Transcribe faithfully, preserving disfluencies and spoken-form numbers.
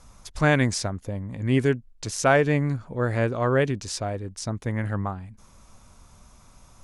It's planning something and either deciding or had already decided something in her mind.